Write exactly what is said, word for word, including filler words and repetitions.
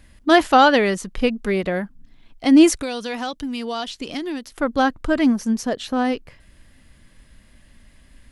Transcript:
My father is a pig breeder, and these girls are helping me wash the innards for black puddings and such like.